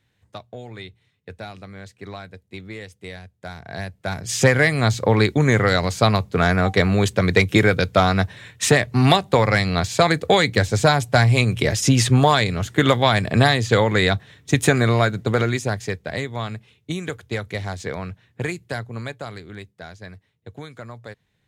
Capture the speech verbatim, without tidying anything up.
Oli. Ja täältä myöskin laitettiin viestiä, että, että se rengas oli Unirojalla sanottuna. En oikein muista, miten kirjoitetaan. Se matorengas, sä olit oikeassa, säästää henkiä, siis mainos. Kyllä vain, näin se oli. Ja sitten sen on laitettu vielä lisäksi, että ei vaan induktiokehä se on. Riittää, kun metalli ylittää sen. Ja kuinka nopeasti